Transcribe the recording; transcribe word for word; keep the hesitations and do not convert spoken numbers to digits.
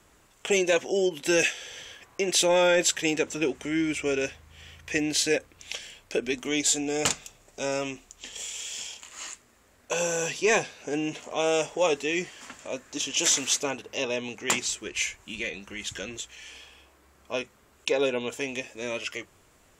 Cleaned up all the insides, cleaned up the little grooves where the pins sit, put a bit of grease in there. Um, uh, yeah, and uh, what I do, uh, this is just some standard L M grease, which you get in grease guns. I get a load on my finger, and then I just go